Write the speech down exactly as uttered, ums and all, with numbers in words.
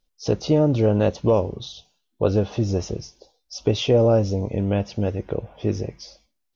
Satyendra Nath Bose was a physicist, specializing in mathematical physics.